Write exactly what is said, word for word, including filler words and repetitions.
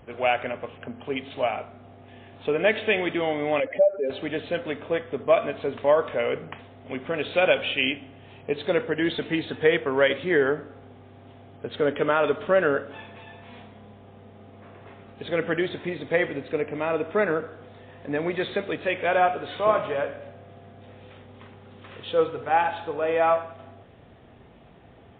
whacking up a complete slab. So the next thing we do when we want to cut this, we just simply click the button that says barcode. We print a setup sheet. It's going to produce a piece of paper right here that's going to come out of the printer. It's going to produce a piece of paper that's going to come out of the printer, and then we just simply take that out to the saw jet. It shows the batch, the layout,